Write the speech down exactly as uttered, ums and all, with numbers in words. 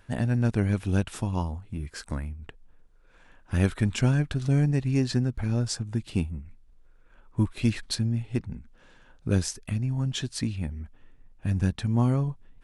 and another have let fall," he exclaimed. "I have contrived to learn that he is in the palace of the king, who keeps him hidden, lest anyone should see him, and that tomorrow